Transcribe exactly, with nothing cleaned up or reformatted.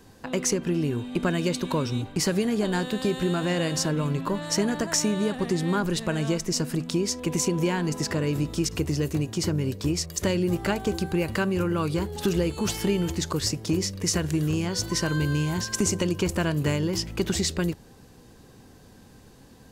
έξι Απριλίου, οι Παναγιές του κόσμου. Η Σαβίνα Γιαννάτου και η Πριμαβέρα εν Σαλόνικο σε ένα ταξίδι από τις μαύρες Παναγιές της Αφρικής και τις Ινδιάνες της Καραϊβικής και της Λατινικής Αμερικής, στα ελληνικά και κυπριακά μυρολόγια, στους λαϊκούς θρήνους της Κορσικής, της Σαρδινίας, της Αρμενίας, στις Ιταλικές ταραντέλες και τους Ισπανικούς.